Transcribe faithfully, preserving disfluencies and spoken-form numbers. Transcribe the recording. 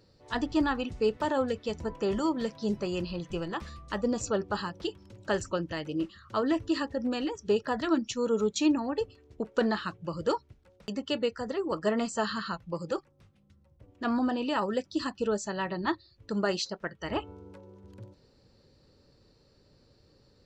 ಅದಕ್ಕೆ ನಾವಿಲ್ಲಿ ಪೇಪರ್ ಅವಲಕ್ಕಿ ಅಥವಾ ತೆಳು ಅವಲಕ್ಕಿ ಅಂತ ಏನು ಹೇಳ್ತೀವಲ್ಲ ಅದನ್ನು ಸ್ವಲ್ಪ ಹಾಕಿ ಕಲಿಸ್ಕೊತಾ ಇದ್ದೀನಿ. ಅವಲಕ್ಕಿ ಹಾಕಿದ್ಮೇಲೆ ಬೇಕಾದರೆ ಒಂಚೂರು ರುಚಿ ನೋಡಿ ಉಪ್ಪನ್ನು ಹಾಕಬಹುದು. ಇದಕ್ಕೆ ಬೇಕಾದರೆ ಒಗ್ಗರಣೆ ಸಹ ಹಾಕಬಹುದು. ನಮ್ಮ ಮನೆಯಲ್ಲಿ ಅವಲಕ್ಕಿ ಹಾಕಿರುವ ಸಲಾಡನ್ನು ತುಂಬ ಇಷ್ಟಪಡ್ತಾರೆ.